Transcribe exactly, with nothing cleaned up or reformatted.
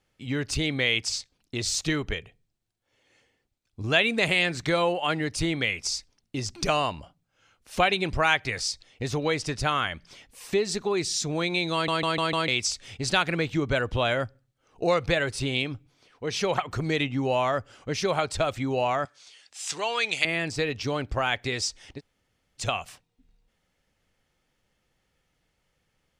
your teammates is stupid. Letting the hands go on your teammates is dumb. Fighting in practice is a waste of time. Physically swinging on your teammates is not going to make you a better player or a better team or show how committed you are or show how tough you are. Throwing hands at a joint practice is tough.